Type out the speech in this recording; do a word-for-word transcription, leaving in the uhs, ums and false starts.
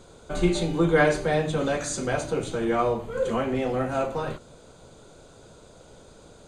I'm teaching bluegrass banjo next semester, so y'all join me and learn how to play.